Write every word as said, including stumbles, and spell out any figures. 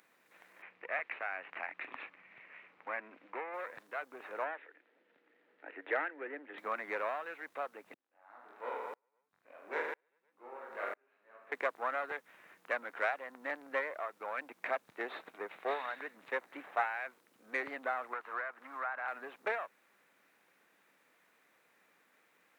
the excise taxes, when Gore and Douglas had offered it. I said, John Williams is going to get all his Republicans now to vote with Gore and Douglas. They'll pick up one other Democrat, and then they are going to cut this, the four hundred fifty-five million dollars worth of revenue right out of this bill.